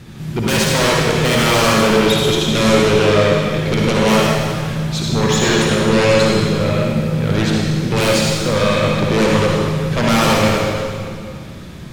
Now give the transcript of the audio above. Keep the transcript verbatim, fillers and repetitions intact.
The best part that came out of it was just to know that uh, it could have been a lot more serious than it was, and uh, you know, he's blessed uh, to be able to come out of it